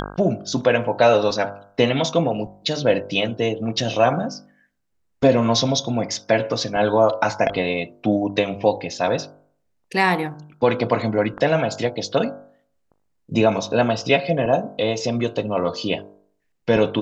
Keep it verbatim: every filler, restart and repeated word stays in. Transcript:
¡pum!, súper enfocados. O sea, tenemos como muchas vertientes, muchas ramas, pero no somos como expertos en algo hasta que tú te enfoques, ¿sabes? Claro. Porque, por ejemplo, ahorita en la maestría que estoy, digamos, la maestría general es en biotecnología, pero tú